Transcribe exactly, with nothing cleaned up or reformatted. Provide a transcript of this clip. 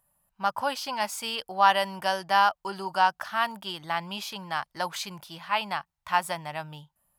ꯃꯈꯣꯏꯁꯤꯡ ꯑꯁꯤ ꯋꯥꯔꯟꯒꯜꯗ ꯎꯂꯨꯒ ꯈꯥꯟꯒꯤ ꯂꯥꯟꯃꯤꯁꯤꯡꯅ ꯂꯧꯁꯤꯟꯈꯤ ꯍꯥꯏꯅ ꯊꯥꯖꯅꯔꯝꯃꯤ꯫